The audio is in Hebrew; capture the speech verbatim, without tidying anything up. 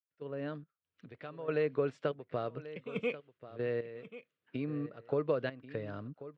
טור לים. וכמה עולה גולדסטאר בפאב, ואם הכל בו עדיין קיים,